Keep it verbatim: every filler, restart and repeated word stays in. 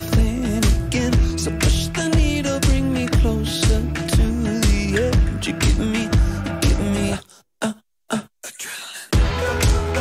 Playing again, so push the needle, bring me closer to the edge. You give me, give me